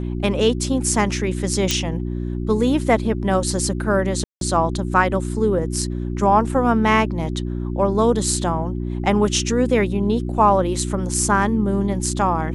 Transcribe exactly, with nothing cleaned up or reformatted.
an eighteenth century physician, believed that hypnosis occurred as a result of vital fluids drawn from a magnet or lodestone and which drew their unique qualities from the sun, moon, and stars.